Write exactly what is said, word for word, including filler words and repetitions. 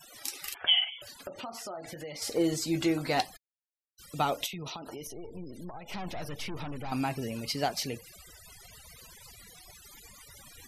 The plus side to this is you do get about two hundred. It, I count it as a two hundred round magazine, which is actually